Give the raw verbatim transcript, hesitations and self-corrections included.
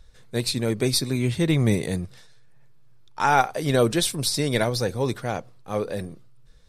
Next, you know, basically you're hitting me. And I, you know, just from seeing it, I was like, holy crap. I, and